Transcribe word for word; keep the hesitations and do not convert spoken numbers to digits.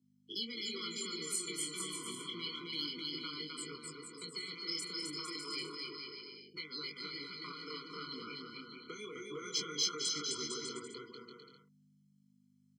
Even if you want to see this is something that may not be common sense, but that is something they're like common sense. But anyway, we're actually sure it's people who